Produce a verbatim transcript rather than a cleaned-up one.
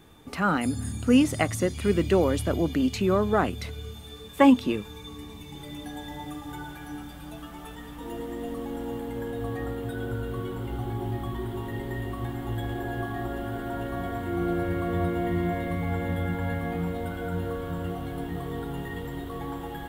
Time, please exit through the doors that will be to your right. Thank you.